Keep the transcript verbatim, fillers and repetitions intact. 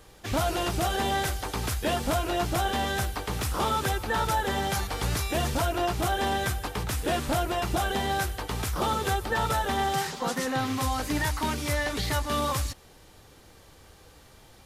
پره پره به پره پره خوابت نبره به پره پره به پره پره خوابت نبره با دلم بازی نکن یه امشبا